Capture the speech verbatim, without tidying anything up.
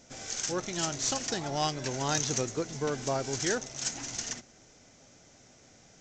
working on something along the lines of a Gutenberg Bible here.